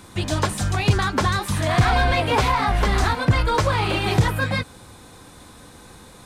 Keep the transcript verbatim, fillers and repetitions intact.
We gonna scream out loud, say, I'ma make it happen, I'ma make a way.